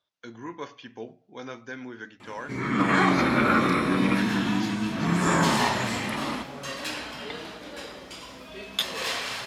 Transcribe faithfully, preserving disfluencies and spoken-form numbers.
A group of people, one of them with a guitar.